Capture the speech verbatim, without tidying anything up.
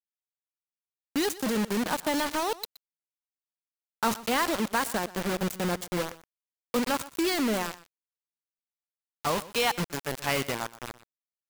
Spürst du den Wind auf deiner Haut? Auch Erde und Wasser gehören zur Natur. Und noch viel mehr. Auch Gärten sind ein Teil der Natur.